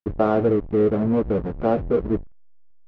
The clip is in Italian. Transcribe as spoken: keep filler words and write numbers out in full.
Suo padre, che era un noto avvocato,